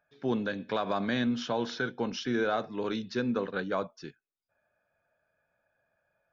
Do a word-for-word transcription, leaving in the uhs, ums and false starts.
Aquest punt d'enclavament sol ser considerat l'origen del rellotge.